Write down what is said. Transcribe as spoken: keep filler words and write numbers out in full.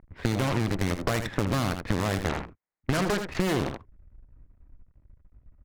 so you don't need to be a bike savant to ride them. Number two.